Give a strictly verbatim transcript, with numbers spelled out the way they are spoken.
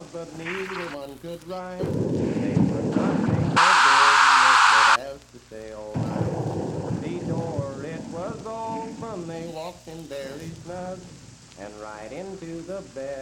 but neither one could write. They were nothing but business that has to stay all night. The door, it was open, they walked in very snug, and right into the bed.